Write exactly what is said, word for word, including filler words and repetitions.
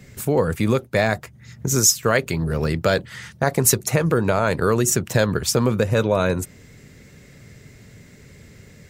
before. If you look back, this is striking really, but back in September ninth, early September, some of the headlines